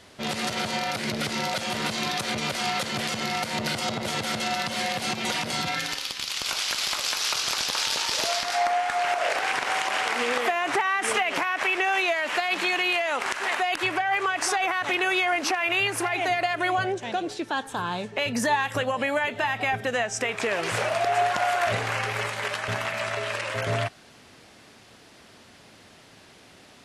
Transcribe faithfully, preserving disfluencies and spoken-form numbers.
Fantastic. Happy New Year. Thank you to you. Thank you very much. Say Happy New Year in Chinese right there to everyone. Exactly. We'll be right back after this. Stay tuned.